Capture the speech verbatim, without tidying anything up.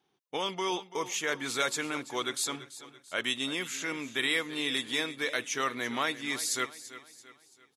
Он был общеобязательным кодексом, объединившим древние легенды о черной магии с